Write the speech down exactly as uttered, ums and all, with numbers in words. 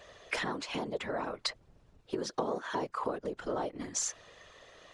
Count handed her out. He was all high courtly politeness.